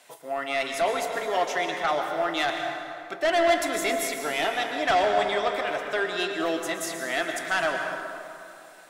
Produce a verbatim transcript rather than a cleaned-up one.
California. He's always pretty well trained in California. But then I went to his Instagram, and you know, when you're looking at a thirty-eight-year-old's Instagram, it's kind of